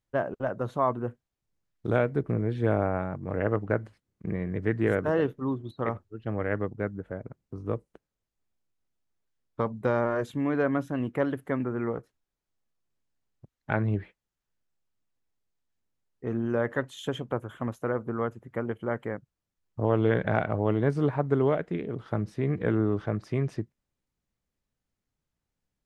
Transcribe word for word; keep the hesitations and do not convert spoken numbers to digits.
لا لا، ده صعب ده. لا التكنولوجيا مرعبة بجد. ن- نفيديا تستاهل بتقدم الفلوس بصراحة. تكنولوجيا مرعبة بجد فعلا بالظبط. طب ده اسمه ايه ده، مثلا يكلف كام ده دلوقتي؟ انهي بي؟ الكارت الشاشة بتاعت الخمس تلاف دلوقتي تكلف لها كام؟ هو اللي هو اللي نزل لحد دلوقتي الخمسين الخمسين ست